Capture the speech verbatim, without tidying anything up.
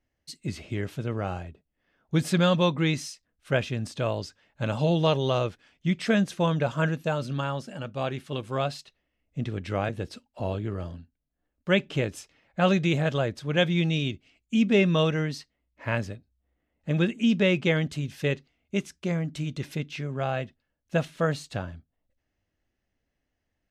is here for the ride. With some elbow grease, fresh installs, and a whole lot of love, you transformed one hundred thousand miles and a body full of rust into a drive that's all your own. Brake kits, L E D headlights, whatever you need, eBay Motors has it. And with eBay Guaranteed Fit, it's guaranteed to fit your ride the first time.